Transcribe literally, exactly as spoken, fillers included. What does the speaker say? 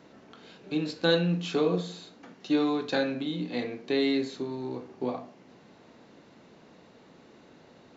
Winston Choos Thio Chan Bee and Tay Seow Huah